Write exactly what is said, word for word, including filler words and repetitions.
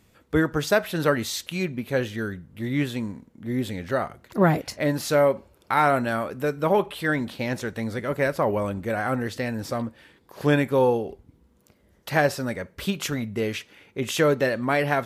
but your perception is already skewed because you're you're using you're using a drug, right? And so I don't know, the the whole curing cancer thing is like, okay, that's all well and good. I understand in some clinical tests in like a petri dish, it showed that it might have